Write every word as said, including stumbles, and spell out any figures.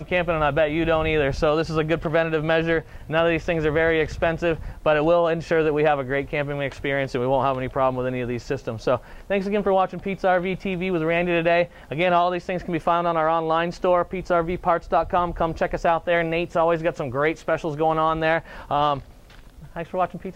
camping, and I bet you don't either. So this is a good preventative measure. None of these things are very expensive, but it will ensure that we have a great camping experience and we won't have any problem with any of these systems. So thanks again for watching Pete's R V T V with Randy today. Again, all these things can be found on our online store, Pete's R V Parts dot com. Come check us out there. Nate's always got some great specials going on there. Um, thanks for watching Pete's